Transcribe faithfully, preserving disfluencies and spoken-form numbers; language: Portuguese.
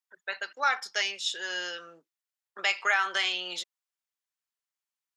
espetacular. Tu tens uh, background em